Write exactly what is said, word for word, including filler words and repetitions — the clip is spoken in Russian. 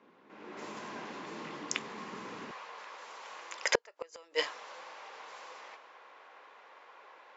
Кто такой зомби?